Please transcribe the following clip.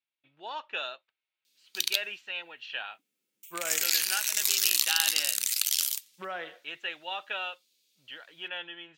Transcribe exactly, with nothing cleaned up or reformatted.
walk up spaghetti sandwich shop. Right. So there's not going to be any dine-in. Right. It's a walk up, you know what I mean,